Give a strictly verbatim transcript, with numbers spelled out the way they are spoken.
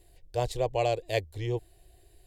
কাঁচরাপাড়ার এক গৃহ